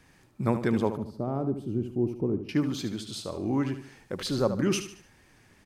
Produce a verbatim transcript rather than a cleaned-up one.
não temos alcançado, é preciso um esforço coletivo do serviço de saúde, é preciso abrir os